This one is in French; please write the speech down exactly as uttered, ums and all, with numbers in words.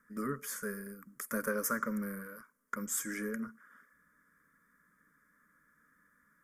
d'eux, puis c'est, c'est intéressant comme, euh, comme sujet, là.